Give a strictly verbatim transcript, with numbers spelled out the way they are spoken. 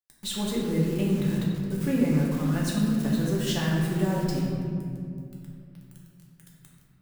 It's what it really aimed at, the freeing of comrades from the fetters of sham feudality.